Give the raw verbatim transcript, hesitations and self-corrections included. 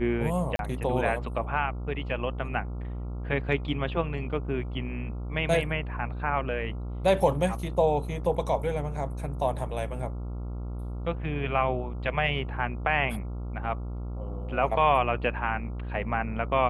คืออ๋ออยากจะดูแลสุขภาพเพื่อที่จะลดน้ำหนัก เคยเคยกินมาช่วงหนึ่งก็คือกินไม่ได้ไม่ไม่ทานข้าวเลยได้ผลไหมครับคีโตคีโตประกอบด้วยอะไรบ้างครับขั้นตอนทำอะไรบ้างครับก็คือเราจะไม่ทานแป้งนะครับ อ๋อแล้วครับก็เราจะทานไขมันแล้วก็